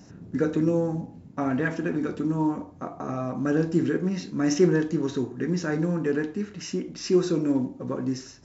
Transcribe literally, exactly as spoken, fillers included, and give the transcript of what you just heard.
we got to know uh, then after that we got to know uh, uh, my relative that means my same relative also that means I know the relative she she also know about this